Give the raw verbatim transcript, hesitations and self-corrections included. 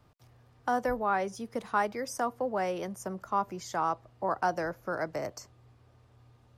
Otherwise you could hide yourself away in some coffee shop or other for a bit.